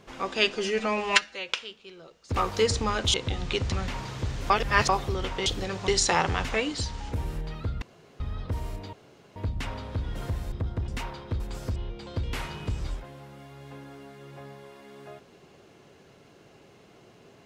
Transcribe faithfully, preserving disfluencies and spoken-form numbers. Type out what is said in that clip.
Okay, because you don't want that cakey look. About this much and get my body mask off a little bit. Then I'm on this side of my face.